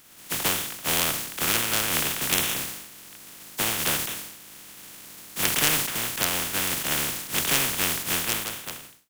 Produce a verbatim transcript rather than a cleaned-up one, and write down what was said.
our preliminary investigation proved that between two thousand and between December seventh